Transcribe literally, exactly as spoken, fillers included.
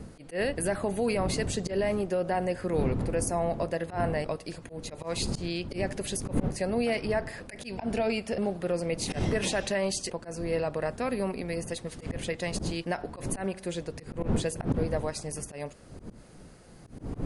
zachowują się przydzieleni do danych ról, które są oderwane od ich płciowości, jak to wszystko funkcjonuje i jak taki android mógłby rozumieć świat. Pierwsza część pokazuje laboratorium i my jesteśmy w tej pierwszej części naukowcami, którzy do tych ról przez androida właśnie zostają